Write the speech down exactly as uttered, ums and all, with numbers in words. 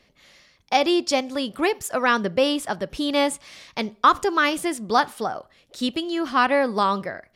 Eddie gently grips around the base of the penis and optimizes blood flow, keeping you hotter longer.